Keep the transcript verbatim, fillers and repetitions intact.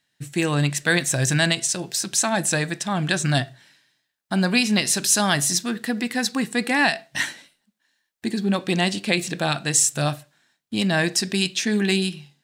feel and experience those, and then it sort of subsides over time, doesn't it? And the reason it subsides is because we forget, because we're not being educated about this stuff, you know, to be truly